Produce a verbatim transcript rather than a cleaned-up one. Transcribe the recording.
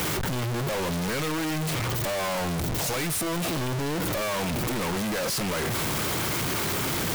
mm-hmm. elementary, um, playful. Mm-hmm. Um, you know, you got some like